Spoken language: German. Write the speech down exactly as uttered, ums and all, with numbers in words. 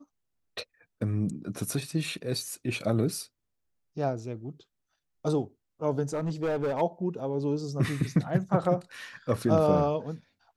Ähm, tatsächlich esse ich alles. Ja, sehr gut. Also, wenn es auch nicht wäre, wäre auch gut, aber so ist es natürlich ein bisschen einfacher. Auf Äh, jeden Fall. und,